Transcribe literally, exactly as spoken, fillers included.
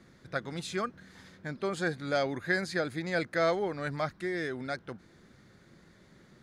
esta comisión. Entonces la urgencia al fin y al cabo no es más que un acto